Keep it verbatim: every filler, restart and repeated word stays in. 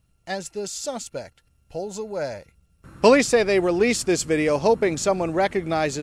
as the suspect pulls away. Police say they released this video hoping someone recognizes